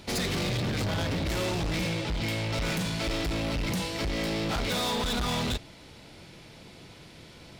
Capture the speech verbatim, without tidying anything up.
Take me as I can go. I'm going home.